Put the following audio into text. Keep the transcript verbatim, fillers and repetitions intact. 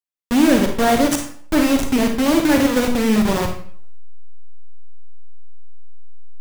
Near the brightest, prettiest, and gold-hearted lake in the world.